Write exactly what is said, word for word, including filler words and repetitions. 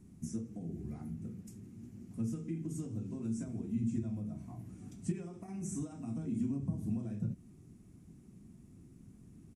是偶然的。可是并不是很多人像我运气那么的好。所以当时啊拿到羽球拍报什么来的？